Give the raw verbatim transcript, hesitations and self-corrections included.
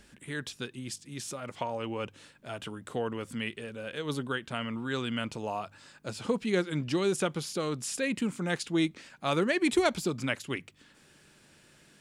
here to the east east side of Hollywood uh, to record with me. It uh, it was a great time and really meant a lot. Uh, so hope you guys enjoy this episode. Stay tuned for next week. Uh, there may be two episodes next week.